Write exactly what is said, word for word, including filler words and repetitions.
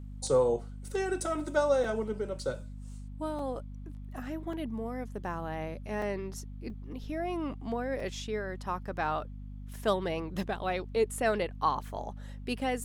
So if they had a ton of the ballet, I wouldn't have been upset. Well, I wanted more of the ballet, and hearing Moira Shearer talk about filming the ballet, it sounded awful, because